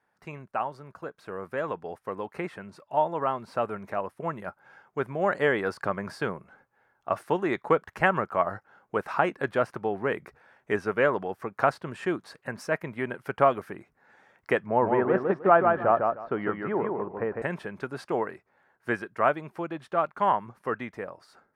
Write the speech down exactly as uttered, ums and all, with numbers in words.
fifteen thousand clips are available for locations all around Southern California, with more areas coming soon. A fully equipped camera car with height-adjustable rig is available for custom shoots and second-unit photography. Get more, more realistic, realistic driving, driving shots, shots so your, your viewer will pay attention to the story. Visit driving footage dot com for details.